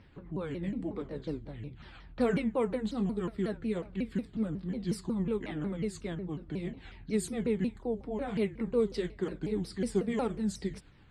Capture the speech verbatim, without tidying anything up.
World में वो पता चलता है। थर्ड इम्पोर्टेंट सोनोग्राफी आती है आपकी फिफ्थ मंथ में, जिसको हम लोग एनोमली स्कैन बोलते हैं, जिसमें बेबी को पूरा हेड टू टो चेक करते हैं, उसके सभी ऑर्गन्स ठीक